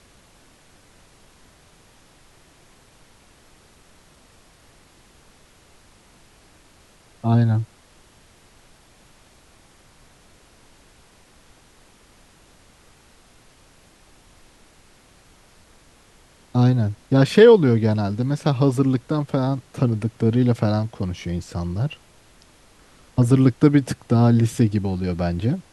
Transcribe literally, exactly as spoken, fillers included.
Aynen. Aynen. Ya şey oluyor genelde. Mesela hazırlıktan falan tanıdıklarıyla falan konuşuyor insanlar. Hazırlıkta bir tık daha lise gibi oluyor bence.